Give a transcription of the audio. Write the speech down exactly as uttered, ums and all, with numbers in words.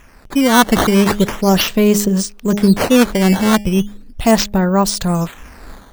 preoccupied with flushed faces, looking tearful and happy, passed by Rostov.